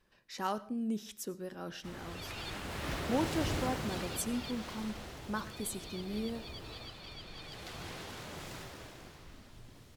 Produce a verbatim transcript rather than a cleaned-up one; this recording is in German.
schauten nicht so berauschend aus. Motorsportmagazin punkt com machte sich die Mühe,